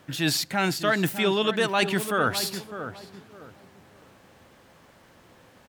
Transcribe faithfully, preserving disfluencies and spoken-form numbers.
which is kind of starting to feel a little bit like your first.